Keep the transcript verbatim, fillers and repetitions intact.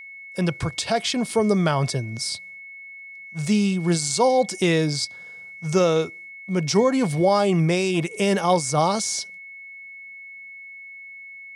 and the protection from the mountains, the result is the majority of wine made in Alsace